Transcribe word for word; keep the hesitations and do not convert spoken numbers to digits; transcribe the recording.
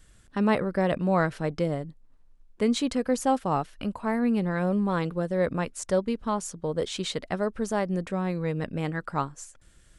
I might regret it more if I did." Then she took herself off, inquiring in her own mind whether it might still be possible that she should ever preside in the drawing-room at Manor Cross.